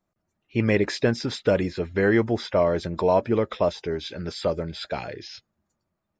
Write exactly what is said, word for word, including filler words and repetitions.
He made extensive studies of variable stars and globular clusters in the southern skies.